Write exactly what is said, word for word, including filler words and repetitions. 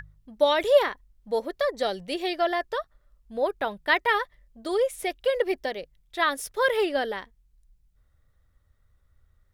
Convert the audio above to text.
ବଢ଼ିଆ! ବହୁତ ଜଲ୍ଦି ହେଇଗଲା ତ! ମୋ ଟଙ୍କାଟା ଦୁଇ ସେକେଣ୍ଡ୍ ଭିତରେ ଟ୍ରାନ୍ସଫର୍ ହେଇଗଲା!